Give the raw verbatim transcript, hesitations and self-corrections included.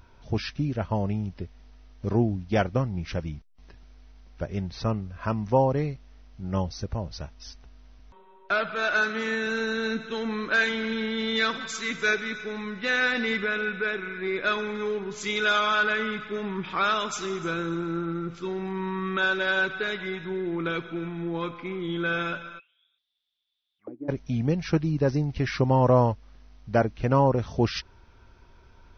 خشکی رهانید روی گردان می شوید و انسان همواره ناسپاس است. افأمنتم ان يخسف بكم جانب البر او يرسل عليكم حاصبا ثم لا تجدوا لكم وكيلا. اگر ایمن شدید از این که شما را در کنار خوش